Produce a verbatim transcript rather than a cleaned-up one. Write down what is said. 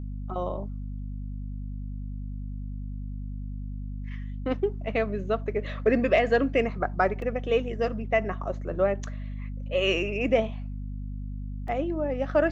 آه. أيوه بالضبط كده، وبعدين بيبقى هزارهم تنح بقى، بعد كده بتلاقي الهزار بيتنّح أصلًا، اللي هو آآ إيه ده؟ أيوه، يا خرا